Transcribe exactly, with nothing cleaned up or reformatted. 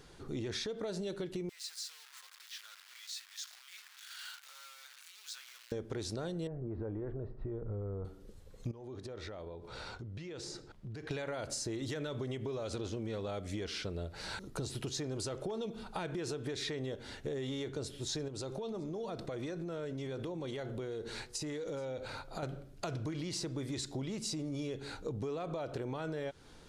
Яшчэ праз некалькі месяцаў фактычна адбыліся біскулі і ўзаемнае прызнанне незалежнасці новых дзяржаваў. Без дэкларацыі яна бы не была, зразумела, абвешчана канстытуцыйным законам, а без абвяшчэння яе канстытуцыйным законам, ну, адпаведна, невядома, як бы ці адбыліся бы віскулі, ці не была бы атрыманая